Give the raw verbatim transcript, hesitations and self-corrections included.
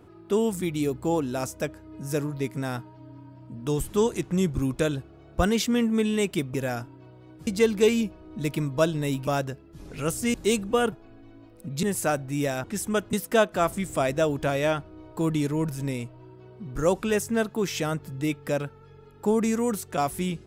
तो वीडियो को लास्ट तक जरूर देखना। दोस्तों, इतनी ब्रूटल पनिशमेंट मिलने के गिरा जल गई लेकिन बल नहीं। बाद रस्सी एक बार जिन्हें साथ दिया किस्मत, इसका काफी फायदा उठाया कोडी रोड्स ने। ब्रॉक लेसनर को शांत देखकर कोडी रोड्स काफी